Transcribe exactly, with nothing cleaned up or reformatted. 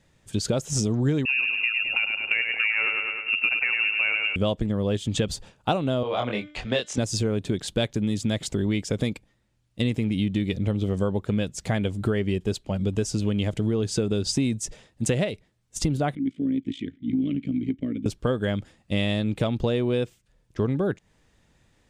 discussed. This is a really developing the relationships. I don't know how many commits necessarily to expect in these next three weeks. I think anything that you do get in terms of a verbal commit's kind of gravy at this point, but this is when you have to really sow those seeds and say, hey, this team's not going to be four and eight this year. You want to come be a part of this program and come play with Jordan Burch.